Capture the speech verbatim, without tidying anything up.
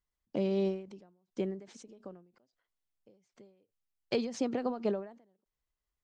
eh, digamos, tienen déficit económicos, este, ellos siempre como que logran tener